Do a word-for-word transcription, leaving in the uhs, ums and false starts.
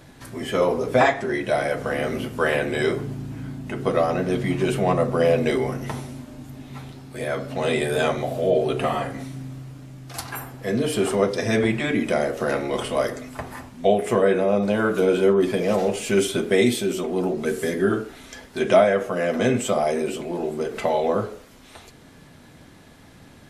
We sell the factory diaphragms brand new to put on it if you just want a brand new one. We have plenty of them all the time. And this is what the heavy duty diaphragm looks like. Bolts right on there, does everything else, just the base is a little bit bigger. The diaphragm inside is a little bit taller.